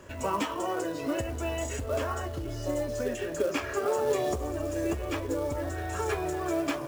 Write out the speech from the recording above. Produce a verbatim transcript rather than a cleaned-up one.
My heart is ripping, but I keep sipping, cause I don't wanna feel no